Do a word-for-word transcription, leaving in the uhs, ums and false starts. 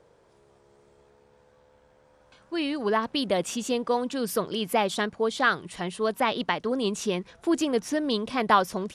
位于五拉壁的七仙宫就耸立在山坡上，传说在一百多年前，附近的村民看到从